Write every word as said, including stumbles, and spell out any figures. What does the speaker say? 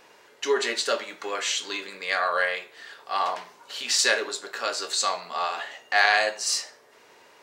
George H W Bush leaving the N R A, um, he said it was because of some uh, ads